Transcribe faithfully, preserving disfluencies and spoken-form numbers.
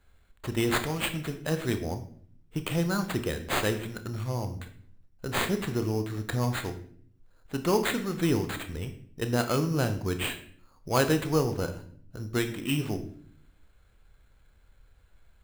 To the astonishment of everyone, he came out again safe and unharmed, and said to the lord of the castle, "The dogs have revealed to me, in their own language, why they dwell there, and bring evil."